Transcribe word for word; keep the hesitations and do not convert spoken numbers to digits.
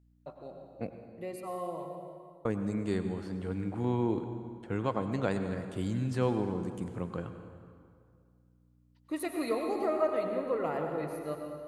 어, 그래서 가 있는 게 무슨 연구 결과가 있는 거 아니면 그냥 개인적으로 느낀 그런 거요? 글쎄 그 연구 결과도 있는 걸로 알고 있어.